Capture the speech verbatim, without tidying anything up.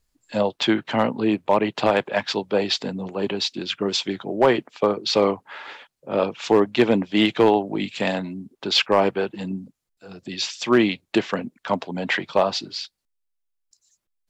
L two currently body type, axle based, and the latest is gross vehicle weight. For, so uh, for a given vehicle, we can describe it in uh, these three different complementary classes.